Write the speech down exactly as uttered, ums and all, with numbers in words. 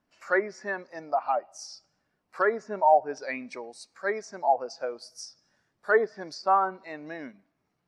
Praise him in the heights. Praise him, all his angels. Praise him, all his hosts. Praise him, sun and moon.